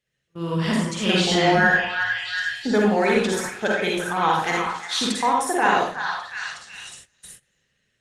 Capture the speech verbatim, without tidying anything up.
Ooh, The hesitation. more the more you just put things off, and she talks about